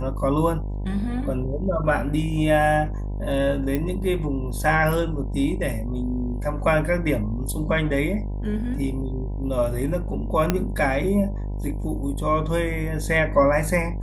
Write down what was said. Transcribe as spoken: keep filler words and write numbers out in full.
nó có luôn. Uh-huh. Còn nếu mà bạn đi à, à, đến những cái vùng xa hơn một tí để mình tham quan các điểm xung quanh đấy ấy, uh-huh. thì mình ở đấy nó cũng có những cái dịch vụ cho thuê xe có lái xe.